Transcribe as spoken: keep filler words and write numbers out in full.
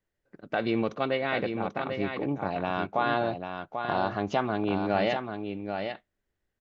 Tại vì một con a i Tại được vì đào một con tạo thì a i được cũng đào phải tạo là thì cũng qua phải là à, qua hàng trăm hàng nghìn à, người hàng á. trăm hàng nghìn người á.